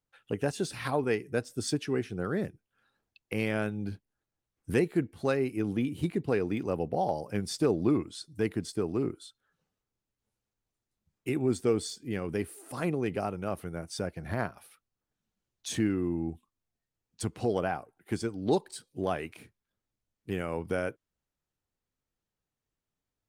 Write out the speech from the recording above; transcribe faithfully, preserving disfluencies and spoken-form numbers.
Like, that's just how they, that's the situation they're in. And they could play elite, he could play elite level ball and still lose. They could still lose. It was those, you know, they finally got enough in that second half to, to pull it out, because it looked like, you know, that